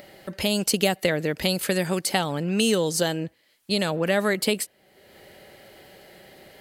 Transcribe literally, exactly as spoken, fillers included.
They're paying to get there. They're paying for their hotel and meals and, you know, whatever it takes.